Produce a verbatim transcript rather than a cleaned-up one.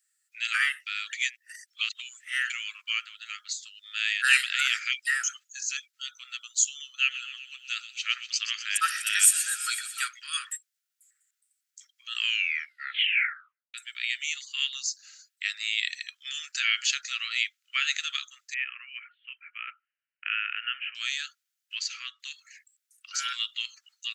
نلعب غدو هيرو ورا بعض ونلعب السغماية نعمل أي حاجة زي ما كنا بنصوم وبنعمل المجهود ده مش عارف بصراحة يعني تحس إن المجهود جبار بيبقى جميل خالص يعني ممتع بشكل رهيب. وبعد كده بقى كنت أروح الصبح بقى أنام شوية وأصحى الظهر أصلي الظهر وأفضل